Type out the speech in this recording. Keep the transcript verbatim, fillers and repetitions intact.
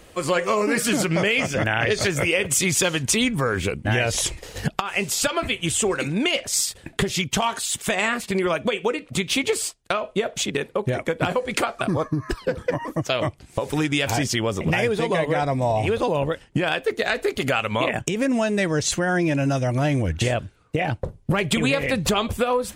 I was like, oh, this is amazing. Nice. This is the N C seventeen version. Nice. Yes. Uh, and some of it you sort of miss because she talks fast and you're like, wait, what did, did she just? Oh, yep, she did. Okay, yep. Good. I hope he caught that one. So hopefully the F C C I, wasn't I, I think I got them all. He was all over it. Yeah, I think I think you got them all. Yeah. Even when they were swearing in another language. Yeah. Yeah. Right. Do you we have to dump those?